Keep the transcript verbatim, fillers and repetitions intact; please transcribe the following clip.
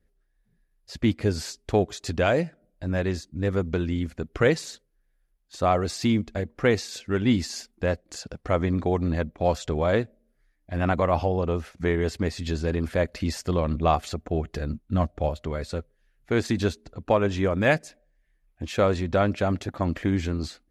speaker's talks today, and that is never believe the press. So I received a press release that Pravin Gordhan had passed away, and then I got a whole lot of various messages that in fact he's still on life support and not passed away. So firstly, just apology on that, and shows you don't jump to conclusions